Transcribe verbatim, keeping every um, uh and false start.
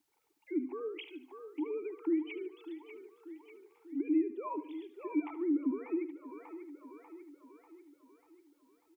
converse with other creatures. Many adults cannot remember anything.